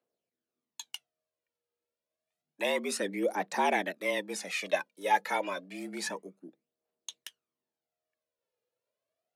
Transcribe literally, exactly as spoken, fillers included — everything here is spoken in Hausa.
Ɗaya bisa biyu a tara da ɗaya bisa shida ya kama biyu bisa uku.